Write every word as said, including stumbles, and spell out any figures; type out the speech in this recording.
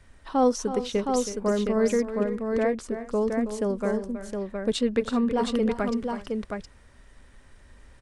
Hulls of the ships were embroidered with threads of gold and silver, which had become blackened by